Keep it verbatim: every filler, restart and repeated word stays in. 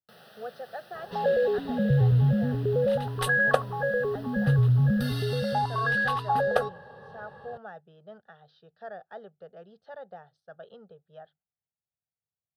Wace ƙasa ce aka fi sani da masarautar Dahomey ta koma Benin a shekarar alif ɗari tara da saba'in da biyar.